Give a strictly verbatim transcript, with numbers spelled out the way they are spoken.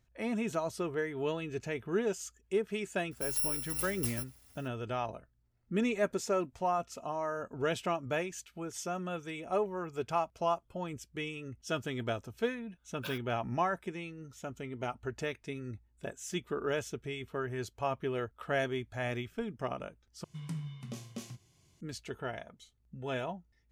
And he's also very willing to take risks if he thinks that's going to bring him another dollar. Many episode plots are restaurant-based, with some of the over-the-top plot points being something about the food, something about marketing, something about protecting that secret recipe for his popular Krabby Patty food product. So, Mister Krabs. Well,